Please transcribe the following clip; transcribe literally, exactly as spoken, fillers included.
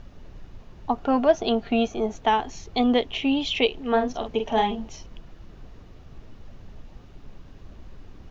October's increase in starts ended three straight months of declines.